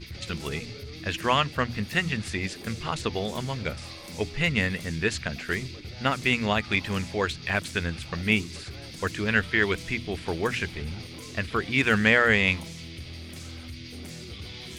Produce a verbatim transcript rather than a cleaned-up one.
Simply, as drawn from contingencies impossible among us. Opinion in this country, not being likely to enforce abstinence from meats, or to interfere with people for worshiping, and for either marrying